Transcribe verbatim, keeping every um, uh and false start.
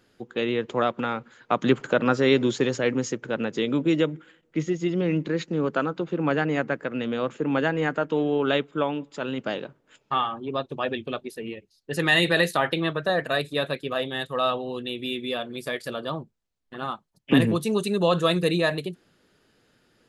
Career थोड़ा अपना uplift करना चाहिए, दूसरे साइड में शिफ्ट करना चाहिए, क्योंकि जब किसी चीज में इंटरेस्ट नहीं होता ना तो फिर मजा नहीं आता करने में, और फिर मजा नहीं आता तो वो लाइफ लॉन्ग चल नहीं पाएगा। हाँ ये बात तो भाई बिल्कुल आपकी सही है। जैसे मैंने ही पहले स्टार्टिंग में बताया ट्राई किया था कि भाई मैं थोड़ा वो नेवी एवी आर्मी साइड चला जाऊँ, है ना। मैंने हम्म। कोचिंग कोचिंग भी बहुत ज्वाइन करी यार, लेकिन